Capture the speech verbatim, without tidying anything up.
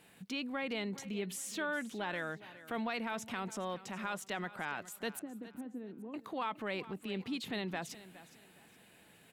dig right into the absurd letter from White House counsel to House Democrats that said the president won't cooperate with the impeachment investigation.